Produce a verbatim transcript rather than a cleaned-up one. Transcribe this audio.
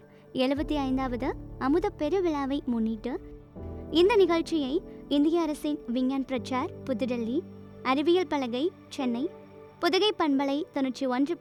எழுபத்தி ஐந்தாவது அமுத பெருவிழாவை முன்னிட்டு இந்த நிகழ்ச்சியை இந்திய அரசின் விஞ்ஞான் பிரச்சார் புதுடெல்லி, அறிவியல் பலகை சென்னை, புதுகை பண்பலை தொன்னூற்றி ஒன்று